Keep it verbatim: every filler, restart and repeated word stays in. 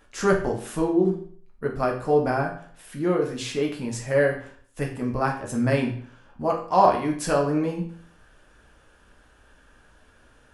"Triple fool," replied Colbert, furiously shaking his hair, thick and black as a mane. "What are you telling me?"